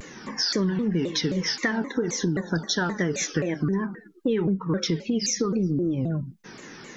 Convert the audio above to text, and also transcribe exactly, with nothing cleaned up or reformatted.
Sono invece le statue sulla facciata esterna e un crocefisso ligneo.